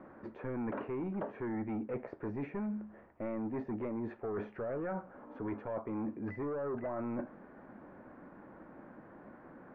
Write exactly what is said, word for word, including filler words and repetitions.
Turn the key to the X position, and this again is for Australia, so we type in zero one